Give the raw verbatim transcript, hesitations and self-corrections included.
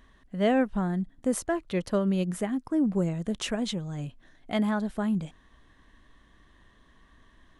Thereupon, the spectre told me exactly where the treasure lay and how to find it.